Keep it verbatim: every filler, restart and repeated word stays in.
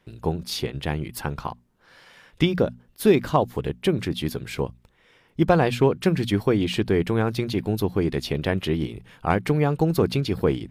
仅供前瞻与参考。第一个，最靠谱的政治局怎么说？一般来说，政治局会议是对中央经济工作会议的前瞻指引，而中央工作经济会议